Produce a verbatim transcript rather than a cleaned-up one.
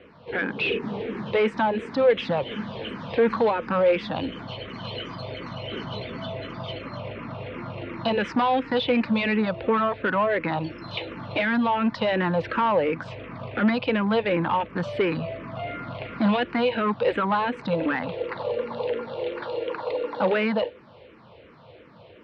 based on stewardship through cooperation. In the small fishing community of Port Orford, Oregon, Aaron Longton and his colleagues are making a living off the sea in what they hope is a lasting way, a way that